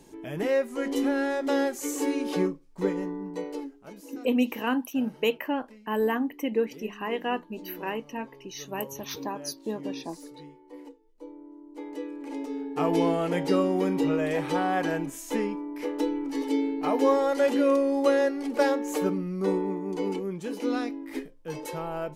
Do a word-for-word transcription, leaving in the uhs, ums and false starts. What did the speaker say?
And every time I see you grin. Die Emigrantin Becker erlangte durch die Heirat mit Freytag die Schweizer Staatsbürgerschaft. I wanna go and play hide and seek. I wanna go and bounce the moon just like a top.